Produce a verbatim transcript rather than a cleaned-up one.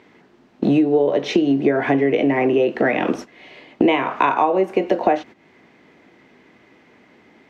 you will achieve your one hundred ninety-eight grams. Now, I always get the question,